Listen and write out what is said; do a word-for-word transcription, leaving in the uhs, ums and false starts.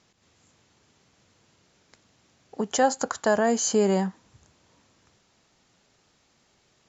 участок вторая серия